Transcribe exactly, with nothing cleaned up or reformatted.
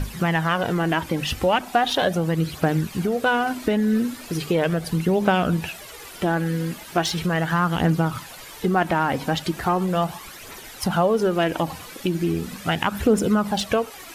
meine Haare immer nach dem Sport wasche, also wenn ich beim Yoga bin, also ich gehe ja immer zum Yoga und dann wasche ich meine Haare einfach immer da. Ich wasche die kaum noch zu Hause, weil auch irgendwie mein Abfluss immer verstopft.